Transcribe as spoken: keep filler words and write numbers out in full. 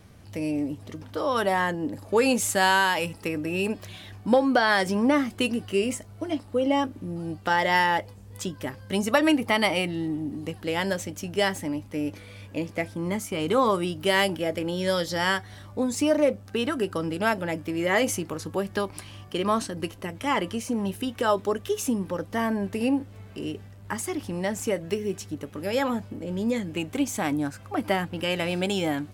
este, instructora, jueza este, de Bomba Gymnastics, que es una escuela para chicas. Principalmente están el, desplegándose chicas en este en esta gimnasia aeróbica que ha tenido ya un cierre, pero que continúa con actividades y por supuesto queremos destacar qué significa o por qué es importante eh, hacer gimnasia desde chiquito, porque veíamos de niñas de tres años. ¿Cómo estás, Micaela? Bienvenida.